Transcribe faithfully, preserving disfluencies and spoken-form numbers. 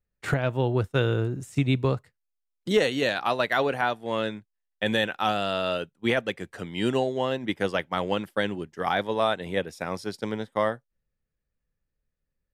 travel with a C D book? Yeah, yeah. I like I would have one, and then uh, we had like a communal one because like my one friend would drive a lot and he had a sound system in his car.